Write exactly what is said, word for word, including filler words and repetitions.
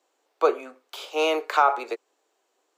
but you can copy the